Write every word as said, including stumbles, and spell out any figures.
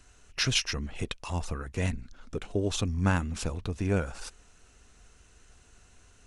Tristram hit Arthur again, but horse and man fell to the earth.